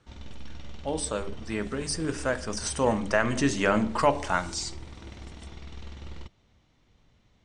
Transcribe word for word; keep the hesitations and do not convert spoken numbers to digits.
Also, the abrasive effect of the storm damages young crop plants.